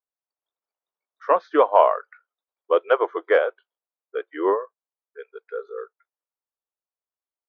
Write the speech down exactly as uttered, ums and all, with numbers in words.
Trust your heart, but never forget that you're in the desert.